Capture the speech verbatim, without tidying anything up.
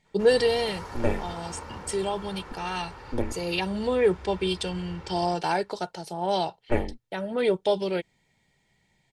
오늘은 네. 어 들어보니까 네. 이제 약물요법이 좀 더 나을 것 같아서 네. 약물요법으로